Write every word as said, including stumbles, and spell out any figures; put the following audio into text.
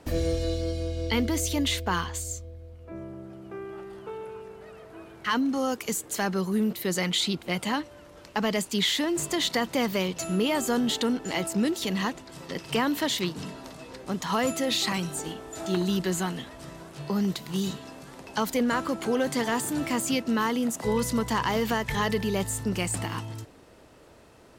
Ein bisschen Spaß. Hamburg ist zwar berühmt für sein Schiedwetter, aber dass die schönste Stadt der Welt mehr Sonnenstunden als München hat, wird gern verschwiegen. Und heute scheint sie, die liebe Sonne. Und wie? Auf den Marco-Polo-Terrassen kassiert Marlins Großmutter Alva gerade die letzten Gäste ab.